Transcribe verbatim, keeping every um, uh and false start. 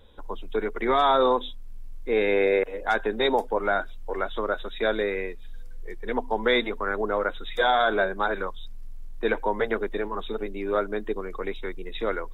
los consultorios privados, eh, atendemos por las por las obras sociales, eh, tenemos convenios con alguna obra social, además de los de los convenios que tenemos nosotros individualmente con el Colegio de Kinesiólogos.